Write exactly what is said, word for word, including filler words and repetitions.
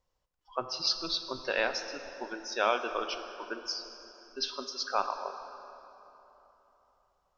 Franziskus und der erste Provinzial der deutschen Provinz des Franziskanerordens.